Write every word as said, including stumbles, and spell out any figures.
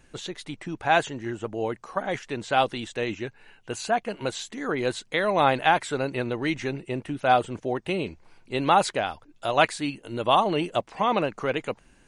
The sixty-two passengers aboard crashed in Southeast Asia, the second mysterious airline accident in the region in two thousand fourteen. In Moscow, Alexei Navalny, a prominent critic of